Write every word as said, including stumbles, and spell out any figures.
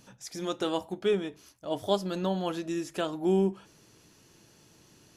Excuse-moi de t'avoir coupé, mais en France maintenant, manger des escargots,